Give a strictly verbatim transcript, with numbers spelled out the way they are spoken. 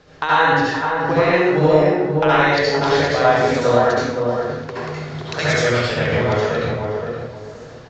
And when will I get affected by the Lord? Thanks very much, everyone.